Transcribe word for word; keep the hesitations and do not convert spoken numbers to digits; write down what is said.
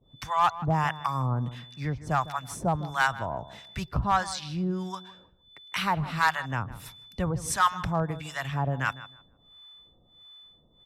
brought that on yourself on some level because you had had enough. There was some part of you that had enough.